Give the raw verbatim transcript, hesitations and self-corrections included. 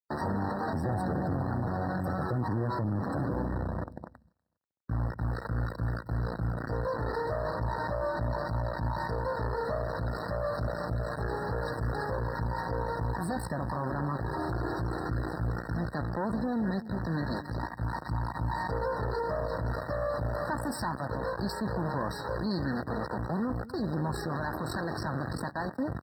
Здравствуйте. Патентría conectado. Δεύτερο πρόγραμμα. Με τα πόδια μέχρι τη μερίδια. Κάθε Σάββατο η Υφυπουργός η Ειρήνη Πελεκοπούλου και η δημοσιογράφος Αλεξάνδρα Κισακάκη